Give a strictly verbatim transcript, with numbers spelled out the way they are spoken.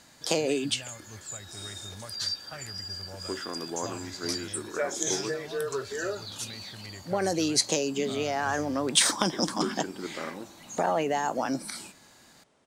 cage. Now it looks like the race is much, much tighter because of all that. Push on the bottom, raises it around. One of these cages, yeah. I don't know which one it was. Probably that one.